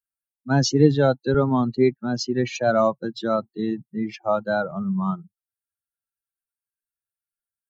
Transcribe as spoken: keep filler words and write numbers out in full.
مسیر جاده رومانتیک، مسیر شراب جاده دژها در آلمان